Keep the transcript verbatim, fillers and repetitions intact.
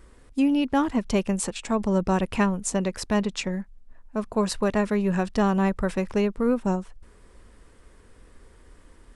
You need not have taken such trouble about accounts and expenditure. Of course, whatever you have done I perfectly approve of.